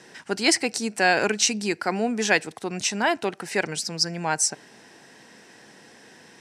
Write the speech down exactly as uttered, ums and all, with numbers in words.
Вот есть какие-то рычаги, кому бежать? Вот кто начинает только фермерством заниматься?